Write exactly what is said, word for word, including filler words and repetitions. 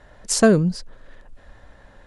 Soames